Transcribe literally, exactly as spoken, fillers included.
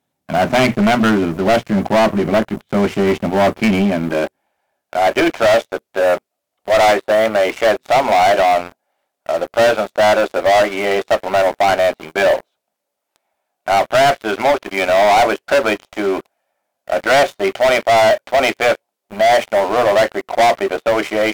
And I thank the members of the Western Cooperative Electric Association of Waukeeny, and uh, I do trust that uh, what I say may shed some light on uh, the present status of R E A supplemental financing bills. Now, perhaps as most of you know, I was privileged to address the twenty-fifth National Rural Electric Cooperative Association